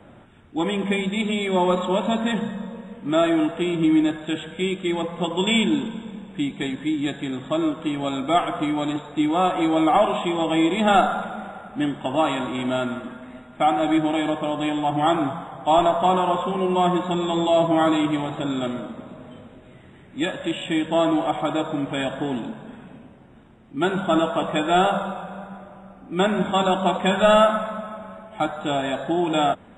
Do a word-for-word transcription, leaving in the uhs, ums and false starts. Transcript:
ومن كيده ووسوسته ما يلقيه من التشكيك والتضليل في كيفية الخلق والبعث والاستواء والعرش وغيرها من قضايا الإيمان. فعن أبي هريرة رضي الله عنه قال قال رسول الله صلى الله عليه وسلم: يأتي الشيطان أحدكم فيقول: من خلق كذا من خلق كذا، حتى يقول: